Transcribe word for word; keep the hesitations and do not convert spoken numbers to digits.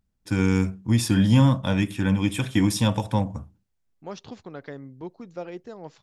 euh, oui, ce lien avec la nourriture qui est aussi important, quoi. Moi, je trouve qu'on a quand même beaucoup de variétés en